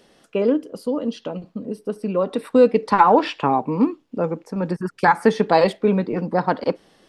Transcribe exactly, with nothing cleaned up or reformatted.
Geld so entstanden ist, dass die Leute früher getauscht haben. Da gibt es immer dieses klassische Beispiel mit irgendwer hat Äpfel